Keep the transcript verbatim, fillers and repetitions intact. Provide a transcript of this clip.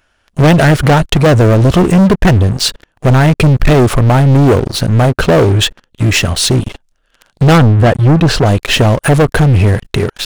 When I've got together a little independence, when I can pay for my meals and my clothes, you shall see. None that you dislike shall ever come here, dearest.